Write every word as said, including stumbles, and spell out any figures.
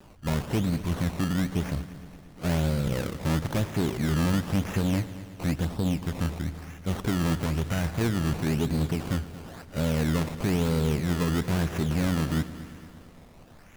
dans le cadre du hyposensibilisation. Euh, en tout cas, c'est le même fonctionnement qu'une personne hyposensible. Lorsque vous n'entendez pas assez, vous essayez d'aider quelqu'un. Euh, lorsque euh, vous n'entendez pas assez bien, vous